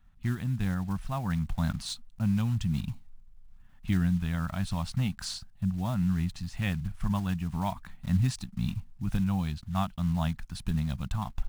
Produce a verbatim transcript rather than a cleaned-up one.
Here and there were flowering plants, unknown to me. Here and there I saw snakes, and one raised his head from a ledge of rock and hissed at me with a noise not unlike the spinning of a top.